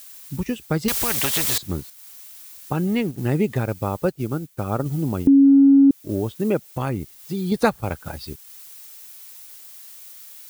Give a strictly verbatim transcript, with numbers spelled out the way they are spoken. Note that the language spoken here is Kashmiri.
بہٕ چھُس پزی پٲٹھۍ دُچِتس منٛز پننہِ نوِ گرٕ باپت یمن تارن ہُند مے اوس نہٕ مےٚ پے زِ ییٖژاہ فرق آسہِ۔